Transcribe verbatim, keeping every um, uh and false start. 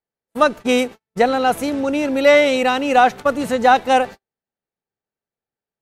वक्त की जनरल असीम मुनीर मिले ईरानी राष्ट्रपति से जाकर